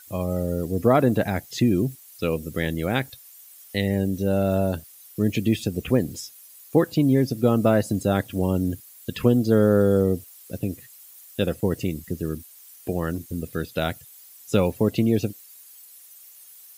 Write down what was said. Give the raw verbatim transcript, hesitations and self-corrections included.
are we're brought into Act Two, so of the brand new act, and uh, we're introduced to the twins. Fourteen years have gone by since Act One. The twins are, I think, yeah, they're fourteen because they were born in the first act. So fourteen years have